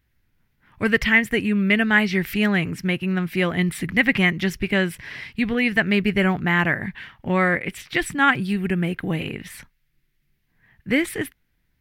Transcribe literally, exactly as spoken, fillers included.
Or the times that you minimize your feelings, making them feel insignificant just because you believe that maybe they don't matter, or it's just not you to make waves. This is